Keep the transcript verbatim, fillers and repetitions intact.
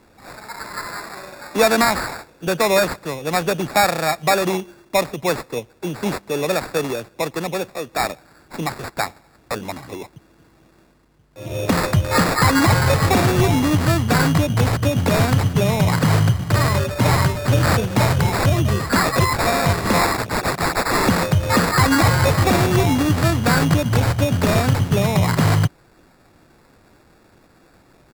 Y además de todo esto, además de Pizarra, Valery, por supuesto, insisto en lo de las series, porque no puede faltar Su Majestad el monólogo.